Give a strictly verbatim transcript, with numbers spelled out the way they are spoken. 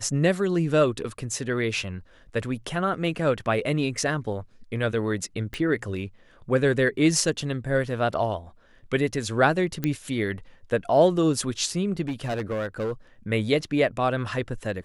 never leave out of consideration that we cannot make out by any example, in other words empirically, whether there is such an imperative at all, but it is rather to be feared that all those which seem to be categorical may yet be at bottom hypothetical.